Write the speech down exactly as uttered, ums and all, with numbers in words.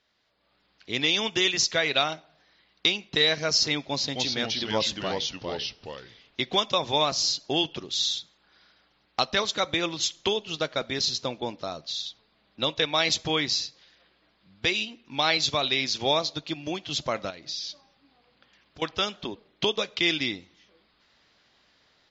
E nenhum deles cairá em terra sem o consentimento, consentimento de, vosso, de pai. vosso pai. E quanto a vós, outros, até os cabelos todos da cabeça estão contados. Não temais, pois, bem mais valeis vós do que muitos pardais. Portanto, todo aquele